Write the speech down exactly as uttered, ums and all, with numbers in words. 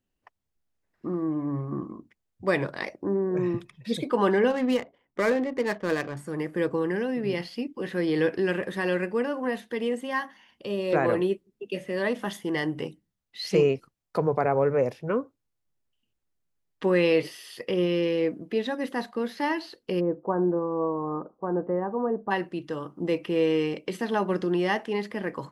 Mm, bueno, ay, mm, yo es que como no lo vivía, probablemente tengas toda la razón, ¿eh? Pero como no lo viví Ujú. así, pues oye, lo, lo re- o sea, lo recuerdo como una experiencia eh, Claro, bonita, enriquecedora y fascinante. Sí. sí, como para volver, ¿no? Pues eh, pienso que estas cosas, eh, cuando, cuando te da como el pálpito de que esta es la oportunidad, tienes que recoger.